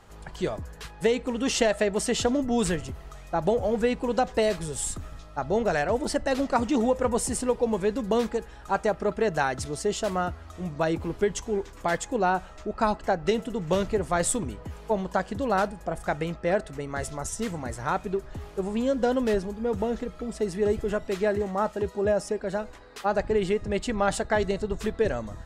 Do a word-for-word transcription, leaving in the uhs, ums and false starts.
Aqui, ó. Veículo do chefe. Aí você chama um Buzzard, tá bom? Ou um veículo da Pegasus, tá bom, galera? Ou você pega um carro de rua pra você se locomover do bunker até a propriedade. Se você chamar um veículo particular, o carro que tá dentro do bunker vai sumir. Como tá aqui do lado, pra ficar bem perto, bem mais massivo, mais rápido, eu vou vir andando mesmo do meu bunker. Pum, vocês viram aí que eu já peguei ali o mato, ali, pulei a cerca já. Ah, daquele jeito, meti marcha, caí dentro do fliperama.